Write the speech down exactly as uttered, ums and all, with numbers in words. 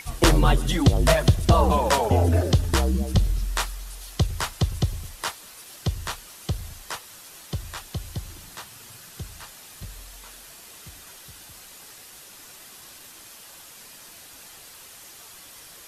in my U F O.